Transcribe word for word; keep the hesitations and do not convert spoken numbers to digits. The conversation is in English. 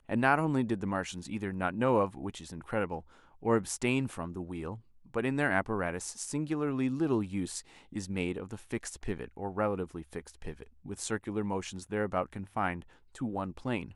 And not only did the Martians either not know of, which is incredible, or abstain from the wheel, but in their apparatus singularly little use is made of the fixed pivot or relatively fixed pivot, with circular motions thereabout confined to one plane.